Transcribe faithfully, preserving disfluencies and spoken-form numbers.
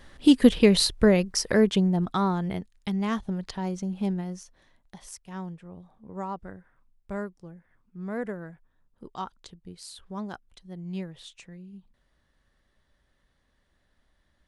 He could hear Spriggs urging them on and anathematizing him as a scoundrel, robber, burglar, murderer who ought to be swung up to the nearest tree.